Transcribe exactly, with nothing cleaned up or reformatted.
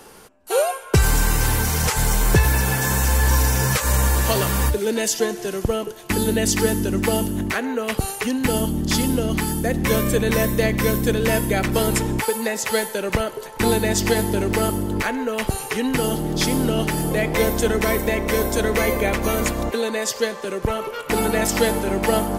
Hold up, feeling that strength of the rump, feeling that strength of the rump. I know, you know, she know. That girl to the left, that girl to the left got buns. Feeling that strength of the rump, feeling that strength of the rump. I know, you know, she know. That girl to the right, that girl to the right got buns. Feeling that strength of the rump, feeling that strength of the rump.